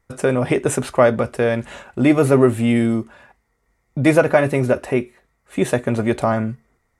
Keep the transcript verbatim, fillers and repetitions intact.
button or hit the subscribe button, leave us a review. These are the kind of things that take a few seconds of your time